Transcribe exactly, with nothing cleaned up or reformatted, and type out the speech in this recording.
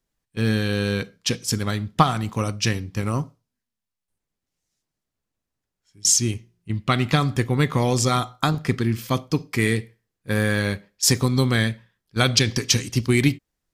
eh, cioè se ne va in panico la gente, no? Sì, sì, impanicante come cosa, anche per il fatto che, eh, secondo me, la gente, cioè tipo i ricchi